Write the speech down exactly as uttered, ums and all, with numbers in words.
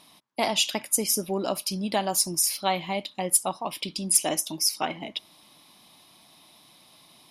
Er erstreckt sich sowohl auf die Niederlassungsfreiheit als auch auf die Dienstleistungsfreiheit.